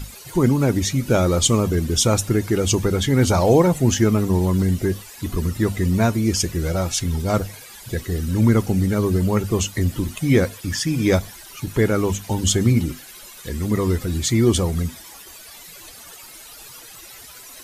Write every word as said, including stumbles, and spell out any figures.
Dijo en una visita a la zona del desastre que las operaciones ahora funcionan normalmente y prometió que nadie se quedará sin hogar, ya que el número combinado de muertos en Turquía y Siria supera los once mil. El número de fallecidos aumentó.